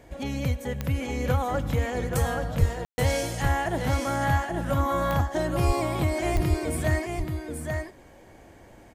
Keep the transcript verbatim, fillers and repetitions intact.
هیت پیرا کرده ای ارحم ارحم